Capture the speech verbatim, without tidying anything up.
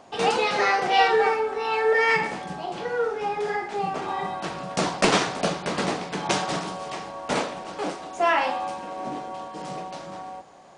Grandma, Grandma, Grandma. They come, Grandma, Grandma. Sorry.